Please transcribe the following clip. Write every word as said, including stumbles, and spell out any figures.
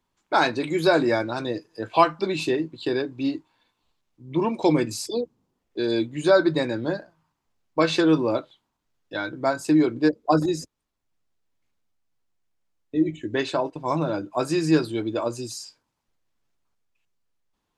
Bence güzel yani hani e, farklı bir şey bir kere bir durum komedisi e, güzel bir deneme başarılılar yani ben seviyorum bir de Aziz ne üçü beş altı falan herhalde Aziz yazıyor bir de Aziz